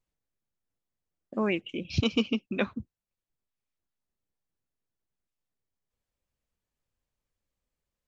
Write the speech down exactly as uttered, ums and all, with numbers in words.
Uy, sí. No.